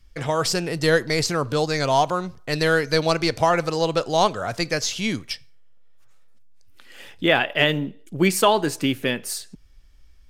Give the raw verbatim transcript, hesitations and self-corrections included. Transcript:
Harsin and Derek Mason are building at Auburn, and they're they want to be a part of it a little bit longer. I think that's huge. Yeah, and we saw this defense